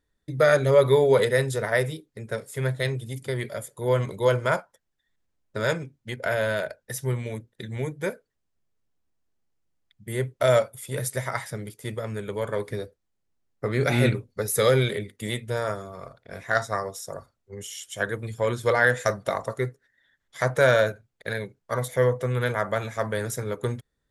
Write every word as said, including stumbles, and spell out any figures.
بقى اللي هو جوه ايرانج العادي، انت في مكان جديد كده بيبقى في جوه جوه الماب. تمام، بيبقى اسمه المود. المود ده بيبقى فيه اسلحه احسن بكتير بقى من اللي بره وكده، فبيبقى امم. حلو. بس هو ال- الجديد ده يعني حاجه صعبه الصراحه، مش مش عاجبني خالص ولا عاجب حد اعتقد. حتى انا انا وصحابي بطلنا نلعب بقى حبه، يعني مثلا لو كنت